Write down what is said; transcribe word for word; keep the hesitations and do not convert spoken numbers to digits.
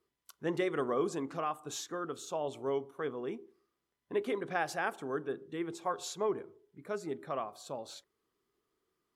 Then David arose and cut off the skirt of Saul's robe privily. And it came to pass afterward that David's heart smote him, because he had cut off Saul's skirt.